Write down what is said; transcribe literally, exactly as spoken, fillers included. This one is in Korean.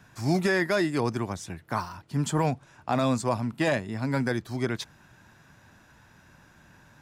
두 개가 이게 어디로 갔을까? 김초롱 아나운서와 함께 이 한강다리 두 개를